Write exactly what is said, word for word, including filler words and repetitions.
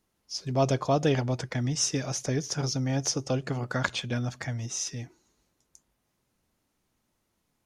Судьба доклада и работа Комиссии остаются, разумеется, только в руках членов Комиссии.